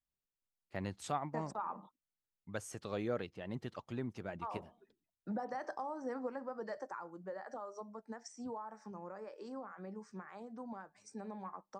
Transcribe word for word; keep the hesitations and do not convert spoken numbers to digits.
كانت كانت صعبة صعبة. بس اتغيرت، يعني انت اتأقلمتي بعد كده. اه بدأت اه زي ما بقول لك بقى، بدأت اتعود، بدأت اظبط نفسي واعرف انا ورايا ايه واعمله في ميعاده، ما بحيث ان انا ما